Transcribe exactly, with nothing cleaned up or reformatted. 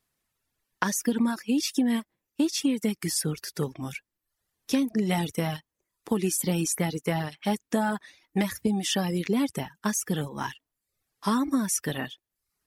Asqırmaq heç kimə heç yerdə qüsur tutulmur. Kəndlilərdə, polis rəisləri də, hətta məxfi müşavirlər də asqırırlar. Hamı asqırır.